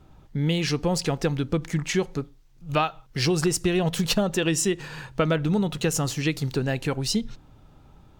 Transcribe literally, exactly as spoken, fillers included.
mais je pense qu'en termes de pop culture, peut, va, j'ose l'espérer en tout cas, intéresser pas mal de monde. En tout cas, c'est un sujet qui me tenait à cœur aussi.